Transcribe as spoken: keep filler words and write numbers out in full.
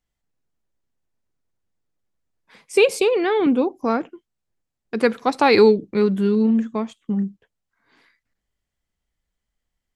Sim, sim, não, dou, claro. Até porque lá está, eu, eu de legumes gosto muito.